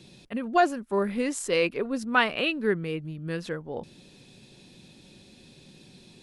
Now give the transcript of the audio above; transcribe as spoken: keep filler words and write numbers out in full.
And it wasn't for his sake, it was my anger made me miserable.